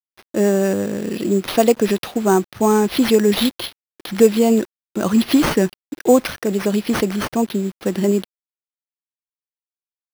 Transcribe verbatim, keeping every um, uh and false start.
euh, il fallait que je trouve un point physiologique qui devienne orifice, autre que les orifices existants qui pouvaient drainer.